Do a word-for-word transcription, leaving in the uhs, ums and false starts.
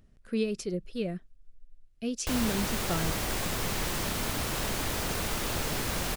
Created appear eighteen ninety-five.